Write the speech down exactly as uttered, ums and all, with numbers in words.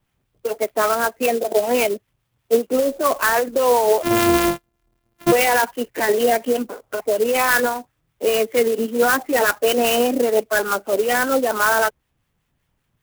lo que estaban haciendo con él. Incluso Aldo fue a la fiscalía aquí en Palma Soriano, eh, se dirigió hacia la P N R de Palma Soriano, llamada a la